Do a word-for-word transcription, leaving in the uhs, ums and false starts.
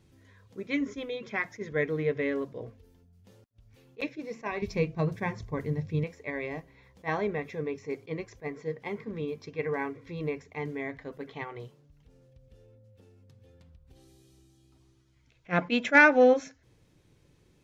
We didn't see many taxis readily available. If you decide to take public transport in the Phoenix area, Valley Metro makes it inexpensive and convenient to get around Phoenix and Maricopa County. Happy travels!